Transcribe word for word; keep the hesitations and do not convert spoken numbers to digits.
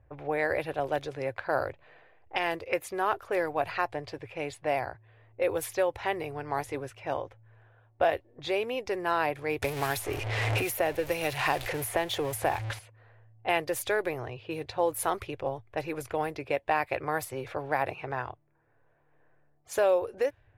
of where it had allegedly occurred, and it's not clear what happened to the case there. It was still pending when Marcy was killed. But Jamie denied raping Marcy. He said that they had had consensual sex. And disturbingly, he had told some people that he was going to get back at Marcy for ratting him out. So this